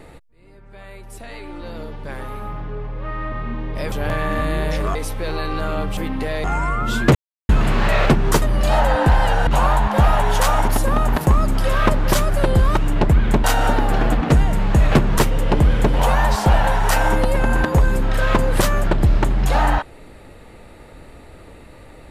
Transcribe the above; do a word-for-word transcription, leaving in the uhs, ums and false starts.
Spilling up every day.